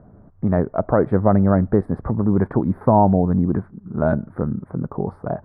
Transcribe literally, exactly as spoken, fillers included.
you know, approach of running your own business probably would have taught you far more than you would have learned from, from the course there.